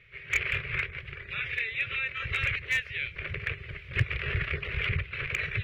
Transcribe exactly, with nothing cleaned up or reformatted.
Bak, yık aymanları bir tez yık.